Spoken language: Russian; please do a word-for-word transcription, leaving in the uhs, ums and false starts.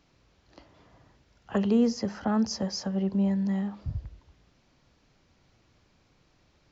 ализе франция современная